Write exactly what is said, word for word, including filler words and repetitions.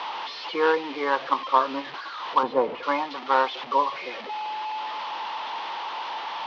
steering gear compartment was a transverse bulkhead.